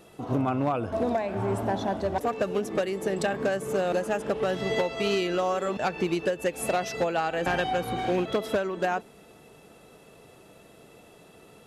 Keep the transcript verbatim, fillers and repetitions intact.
Manual. Nu mai există așa ceva. Foarte mulți părinți încearcă să găsească pentru copiii lor activități extrașcolare care presupun tot felul de